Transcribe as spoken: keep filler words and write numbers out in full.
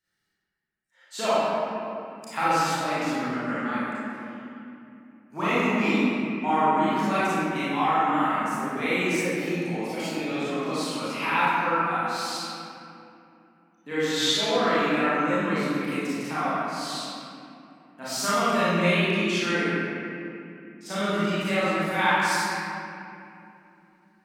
So, how does this play into remember in mind? When we are recollecting in our minds the ways that people, especially those who are closest to us, have hurt us, there's a story that our memories will begin to tell us. Now, some of them may be true. Some of the details and facts